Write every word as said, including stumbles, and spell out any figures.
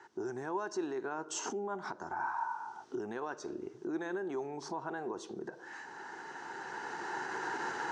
은혜와 진리가 충만하더라. 은혜와 진리. 은혜는 용서하는 것입니다.